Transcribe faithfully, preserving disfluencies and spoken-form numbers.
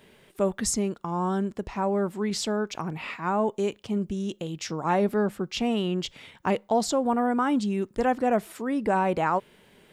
focusing on the power of research, on how it can be a driver for change, I also want to remind you that I've got a free guide out